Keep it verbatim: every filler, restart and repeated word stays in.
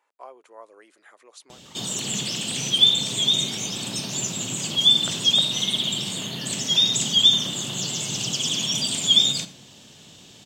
I would rather even have lost my